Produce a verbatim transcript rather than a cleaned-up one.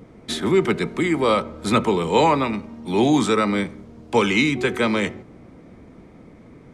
Випити пиво з Наполеоном, лузерами, політиками.